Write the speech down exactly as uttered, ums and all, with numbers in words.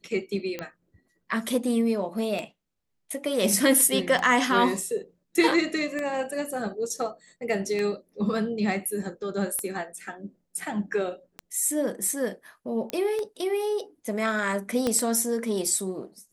K T V 吗？啊，K T V 我会耶，这个也算是一个嗯，爱好。我也是。对对对，这个这个是很不错。那感觉我们女孩子很多都很喜欢唱唱歌。是是，我因为因为怎么样啊，可以说是可以抒